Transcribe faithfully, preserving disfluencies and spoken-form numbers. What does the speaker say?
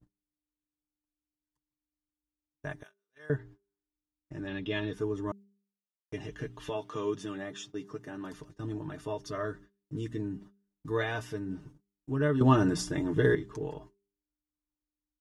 Back out of there. And then again, if it was wrong, I can hit click fault codes and actually click on my fault, tell me what my faults are. And you can graph and whatever you want on this thing. Very cool.